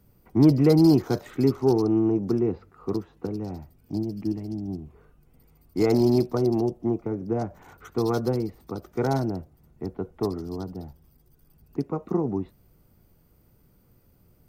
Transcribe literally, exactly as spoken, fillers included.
Не для них отшлифованный блеск хрусталя, не для них. И они не поймут никогда, что вода из-под крана — это тоже вода. Ты попробуй.